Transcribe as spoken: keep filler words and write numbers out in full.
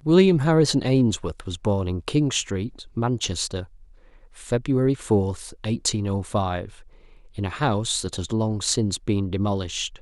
William Harrison Ainsworth was born in King Street, Manchester, February fourth, eighteen oh five, in a house that has long since been demolished.